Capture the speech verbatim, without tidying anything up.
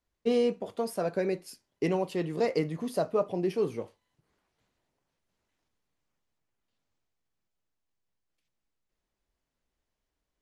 Et pourtant, ça va quand même être énormément tiré du vrai. Et du coup, ça peut apprendre des choses, genre.